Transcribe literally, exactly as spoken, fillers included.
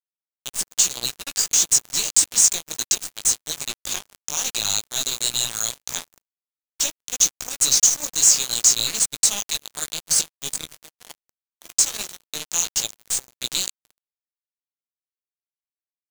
Unfortunately, many Christians have yet to discover the difference in living empowered by God rather than in our own power. Kevin Patrick points us toward this healing today as we talk in our episode of Moving From Home. Let me tell you a little bit about Kevin before we begin.